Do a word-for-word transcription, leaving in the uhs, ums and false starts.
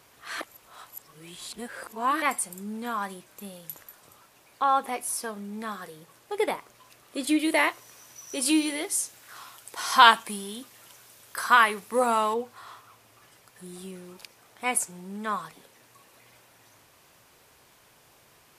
What? That's a naughty thing. Oh, that's so naughty. Look at that. Did you do that? Did you do this? Puppy. Cairo. You. That's naughty.